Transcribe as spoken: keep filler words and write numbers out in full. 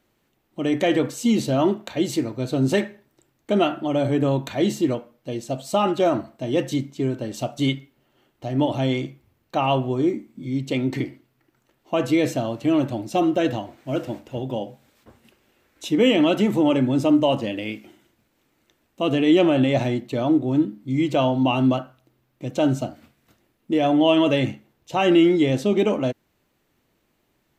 我哋繼續思想啟示錄嘅信息。今日我哋去到啟示錄第十三章第一節至到第十節，題目係教會與政權。開始嘅時候，請我哋同心低頭，我哋同禱告。慈悲仁愛天父，我哋滿心多謝你，多謝你，因為你係掌管宇宙萬物嘅真神，你又愛我哋，差遣耶穌基督嚟